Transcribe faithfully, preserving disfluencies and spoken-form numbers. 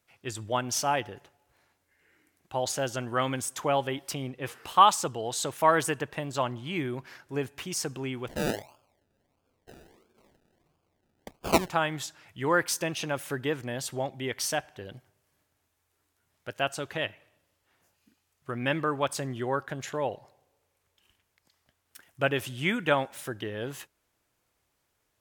is one-sided. Paul says in Romans twelve eighteen, if possible, so far as it depends on you, live peaceably with all. Sometimes your extension of forgiveness won't be accepted, but that's okay. Remember what's in your control. But if you don't forgive,